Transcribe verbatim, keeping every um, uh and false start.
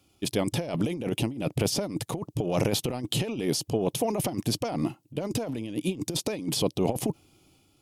Just det, en tävling där du kan vinna ett presentkort på restaurang Kellys på tvåhundrafemtio spänn. Den tävlingen är inte stängd så att du har fort